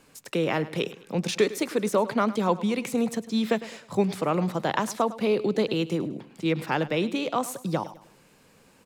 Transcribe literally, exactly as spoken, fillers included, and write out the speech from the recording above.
die G L P. Unterstützung für die sogenannte Halbierungsinitiative kommt vor allem von der S V P und der E D U. Die empfehlen beide als Ja.